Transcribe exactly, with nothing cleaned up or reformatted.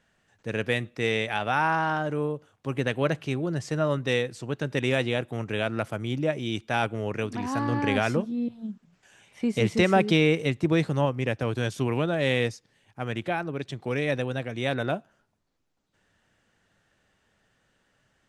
de repente avaro, porque te acuerdas que hubo una escena donde supuestamente le iba a llegar como un regalo a la familia y estaba como reutilizando un Ah, regalo. sí. Sí, sí, El sí, tema sí. que el tipo dijo, no, mira, esta cuestión es súper buena, es americano, pero hecho en Corea, de buena calidad, bla, bla.